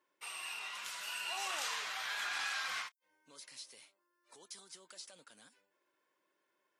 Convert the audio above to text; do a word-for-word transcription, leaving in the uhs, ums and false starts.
もしかして紅茶を浄化したのかな？